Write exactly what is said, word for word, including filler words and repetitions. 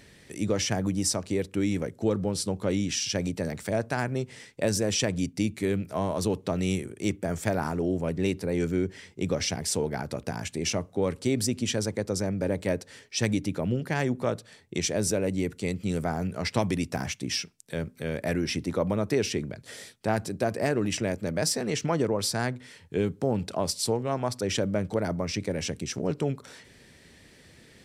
igazságügyi szakértői vagy korbonsnokai is segítenek feltárni, ezzel segítik az ottani éppen felálló vagy létrejövő igazságszolgáltatást, és akkor képzik is ezeket az embereket, segítik a munkájukat, és ezzel egyébként nyilván a stabilitást is erősítik abban a térségben. Tehát, tehát erről is lehetne beszélni, és Magyarország pont azt szorgalmazta, és ebben korábban sikeresek is voltunk,